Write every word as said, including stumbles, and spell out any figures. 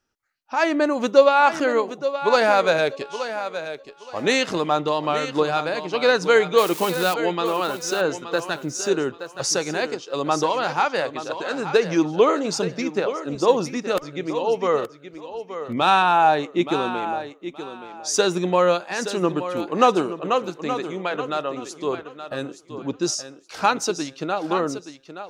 Hayimenu v'dova achiru v'lo have a hekesh. Hanich leman domar v'lo have a hekesh. Okay, that's very good. According to that woman that says that that's not considered a second hekesh. Leman domar have a hekesh. At the end of the day, you're learning some details, and those details you're giving over. My ikilamema. Says the Gemara. Answer number two. Another another thing that you might have not understood, and with this concept that you cannot learn